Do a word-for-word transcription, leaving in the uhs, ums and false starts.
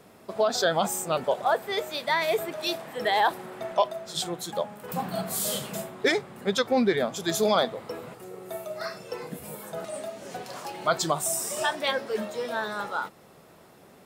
壊しちゃいます。なんとお寿司大好きっつだよ。あ、スシロー着いた。え、めっちゃ混んでるやん。ちょっと急がないと。待ちます。さんびゃくじゅうななばん。